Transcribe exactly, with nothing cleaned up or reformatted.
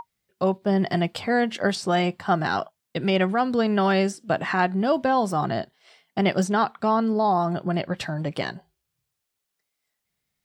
open and a carriage or sleigh come out. It made a rumbling noise, but had no bells on it, and it was not gone long when it returned again.